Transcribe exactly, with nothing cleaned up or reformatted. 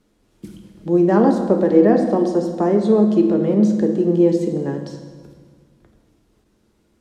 Buidar les papereres dels espais o equipaments que tingui assignats.